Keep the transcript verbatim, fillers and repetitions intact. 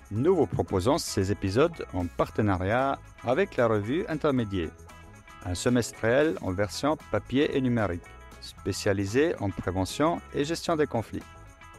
Nous vous proposons ces épisodes en partenariat avec la revue Intermédiaire, un semestriel en version papier et numérique, spécialisé en prévention et gestion des conflits.